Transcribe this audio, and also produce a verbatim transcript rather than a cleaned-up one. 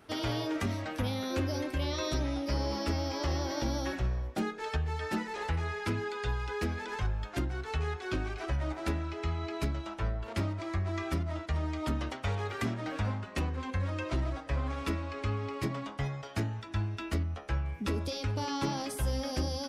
Du te pasă